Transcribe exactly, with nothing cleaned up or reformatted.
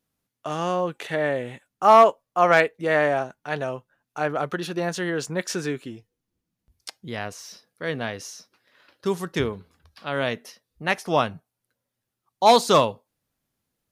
Okay. Oh, alright. Yeah, yeah, yeah, I know. I'm I'm pretty sure the answer here is Nick Suzuki. Yes, very nice. Two for two. All right. Next one. Also,